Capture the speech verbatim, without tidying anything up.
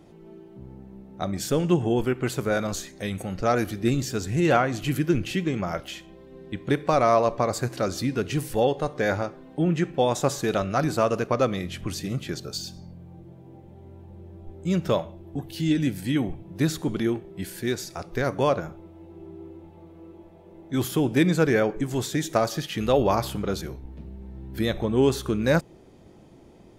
A missão do rover Perseverance é encontrar evidências reais de vida antiga em Marte e prepará-la para ser trazida de volta à Terra, onde possa ser analisada adequadamente por cientistas. Então, o que ele viu, descobriu e fez até agora? Eu sou o Denis Ariel e você está assistindo ao Astrum Brasil. Venha conosco nessa